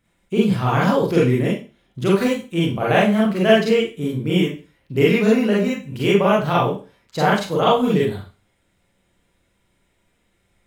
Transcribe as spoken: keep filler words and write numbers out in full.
ᱤᱧ ᱦᱟᱦᱟᱲᱟᱜ ᱩᱛᱟᱹᱨ ᱞᱤᱱᱟᱹᱧ ᱡᱚᱠᱷᱮᱡ ᱤᱧ ᱵᱟᱰᱟᱭ ᱧᱟᱢ ᱠᱮᱫᱟ ᱡᱮ ᱤᱧ ᱢᱤᱫ ᱰᱮᱞᱤᱵᱷᱟᱨᱤ ᱞᱟᱹᱜᱤᱫ ᱜᱮ ᱵᱟᱨ ᱫᱷᱟᱣ ᱪᱟᱨᱡ ᱠᱚᱨᱟᱣ ᱦᱩᱭ ᱞᱮᱱᱟ ᱾